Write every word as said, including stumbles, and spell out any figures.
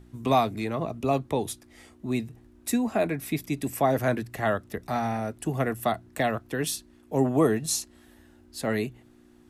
blog, you know, a blog post with two hundred fifty to five hundred character, uh, two hundred fa- characters or words, sorry,